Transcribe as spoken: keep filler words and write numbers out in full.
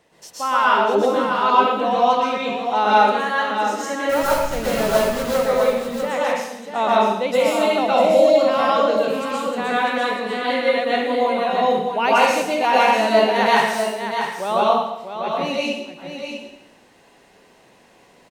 Spa, woman caught in adultery, uh, sinning up, and you work away from sex. Um, they spent the whole account of the Feast of Tabernacles and handed everyone went home. Why stick that in an S? Well, well, I think